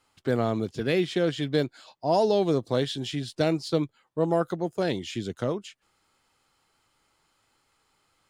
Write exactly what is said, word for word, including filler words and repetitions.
been on the Today Show. She's been all over the place, and she's done some remarkable things. She's a coach.